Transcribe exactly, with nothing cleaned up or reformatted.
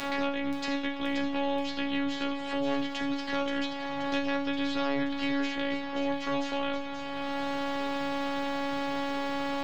Cutting typically involves the use of formed tooth cutters that have the desired gear shape or profile.